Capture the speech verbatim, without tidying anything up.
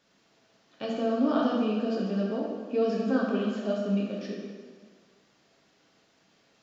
as there were no other vehicles available he was given a police hearse to make a trip